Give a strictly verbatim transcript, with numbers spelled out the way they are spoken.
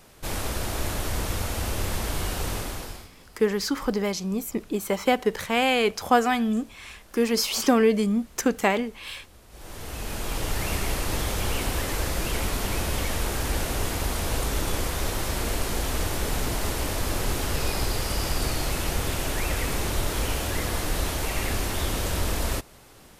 que je souffre de vaginisme et ça fait à peu près trois ans et demi que je suis dans le déni total.